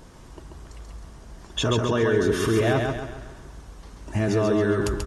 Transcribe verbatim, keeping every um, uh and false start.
Shuttle Player is a free app. Has all your